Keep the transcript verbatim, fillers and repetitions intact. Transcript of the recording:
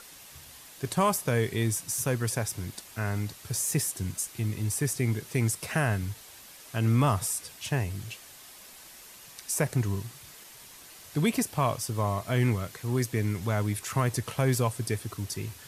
The task, though, is sober assessment and persistence in insisting that things can and must change. Second rule. The weakest parts of our own work have always been where we've tried to close off a difficulty